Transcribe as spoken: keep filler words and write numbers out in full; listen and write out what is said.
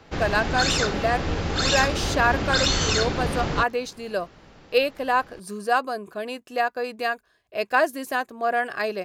कलाकार सोडल्यार पुराय शार काडून उडोवपाचो आदेश दिलो एक लाख झुजा बंदखणींतल्या कैद्यांक एकाच दिसांत मरण आयलें.